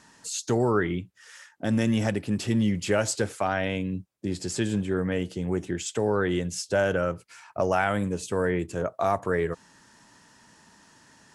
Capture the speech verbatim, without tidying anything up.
story. And then you had to continue justifying these decisions you were making with your story instead of allowing the story to operate.